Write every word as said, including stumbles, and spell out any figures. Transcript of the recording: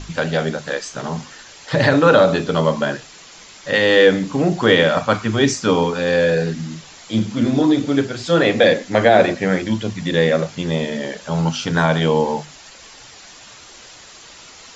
ti tagliavi la testa, no? E allora ho detto no, va bene. Ehm, comunque, a parte questo, eh, in, in un mondo in cui le persone, beh, magari prima di tutto ti direi alla fine è uno scenario